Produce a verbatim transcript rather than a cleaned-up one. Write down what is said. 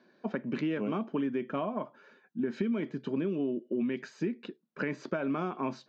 Fait que brièvement, ouais. pour les décors, le film a été tourné au, au Mexique, principalement en,